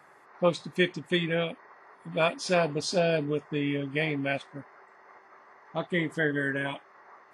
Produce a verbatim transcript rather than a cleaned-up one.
close to fifty feet up, about side by side with the uh, Game Master. I can't figure it out.